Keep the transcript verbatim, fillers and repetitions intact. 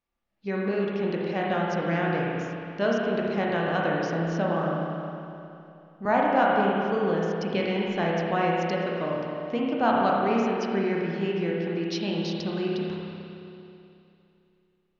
Your mood can depend on surroundings, those can depend on others, and so on. Write about being clueless to get insights why it's difficult. Think about what reasons for your behavior can be changed to lead to